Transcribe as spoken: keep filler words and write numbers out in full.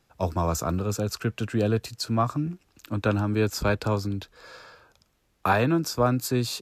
auch mal was anderes als Scripted Reality zu machen. Und dann haben wir zwanzig einundzwanzig